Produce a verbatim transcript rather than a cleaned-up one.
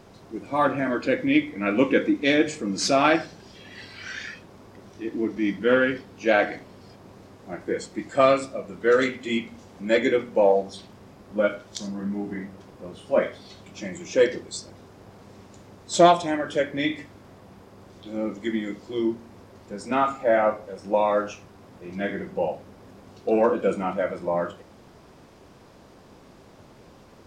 with hard hammer technique, and I looked at the edge from the side, it would be very jagged, like this, because of the very deep negative bulbs left from removing those flakes to change the shape of this thing. Soft hammer technique, uh, to give you a clue, does not have as large a negative bulb, or it does not have as large